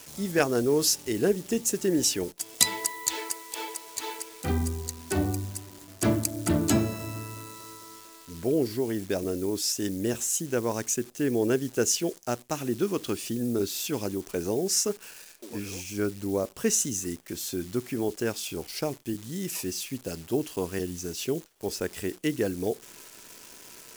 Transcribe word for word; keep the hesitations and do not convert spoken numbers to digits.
Yves Bernanos est l'invité de cette émission. Bonjour Yves Bernanos et merci d'avoir accepté mon invitation à parler de votre film sur Radio Présence. Bonjour. Je dois préciser que ce documentaire sur Charles Péguy fait suite à d'autres réalisations consacrées également